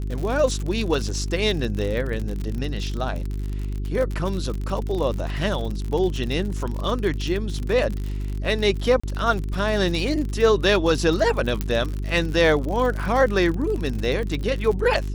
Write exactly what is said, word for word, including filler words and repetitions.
And whilst we was a-standing there in the diminished light, here comes a couple of the hounds bulging in from under Jim's bed, and they kept on piling in till there was eleven of them, and there warn't hardly room in there to get your breath.